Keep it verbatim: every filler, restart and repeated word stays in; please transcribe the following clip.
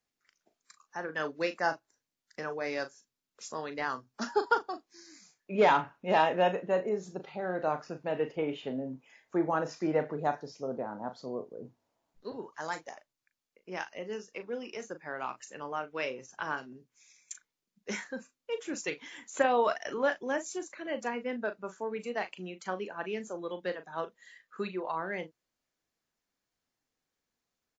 I don't know, wake up in a way of slowing down. Yeah, yeah, that that is the paradox of meditation. And if we want to speed up, we have to slow down. Absolutely. Ooh, I like that. Yeah, it is. It really is a paradox in a lot of ways. Um, interesting. So let, let's just kind of dive in. But before we do that, can you tell the audience a little bit about who you are and